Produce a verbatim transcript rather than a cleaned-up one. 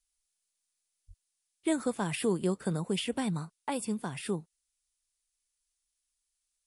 任何法术有可能会失败吗？爱情法术。